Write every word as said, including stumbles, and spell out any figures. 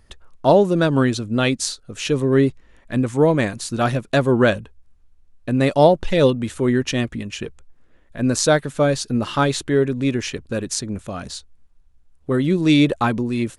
all the memories of knights, of chivalry, and of romance that I have ever read, and they all paled before your championship, and the sacrifice and the high-spirited leadership that it signifies. Where you lead, I believe,